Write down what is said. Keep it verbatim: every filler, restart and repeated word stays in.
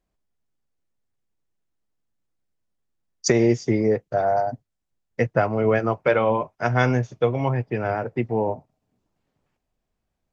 Sí, sí, está, está muy bueno, pero ajá, necesito como gestionar tipo